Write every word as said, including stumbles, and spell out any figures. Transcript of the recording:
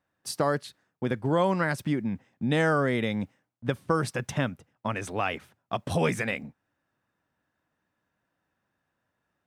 starts with a grown Rasputin narrating the first attempt on his life, a poisoning.